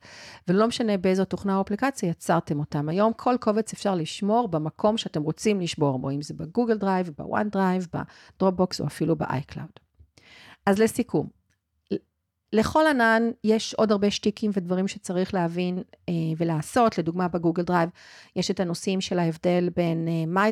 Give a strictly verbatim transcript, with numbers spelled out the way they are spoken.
ולא משנה באיזו תוכנה או אפליקציה יצרתם אותם. היום כל קובץ אפשר לשמור במקום שאתם רוצים לשבור בו, אם זה בגוגל דרייב, בוואן דרייב, בדרופבוקס או אפילו באייקלאוד. אז לסיכום, לכל ענן יש עוד הרבה שטיקים ודברים שצריך להבין אה, ולעשות, לדוגמה בגוגל דרייב יש את הנושאים של ההבדל בין אה,